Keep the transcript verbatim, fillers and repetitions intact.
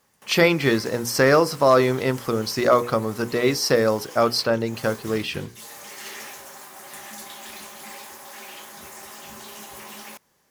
Changes in sales volume influence the outcome of the days sales outstanding calculation.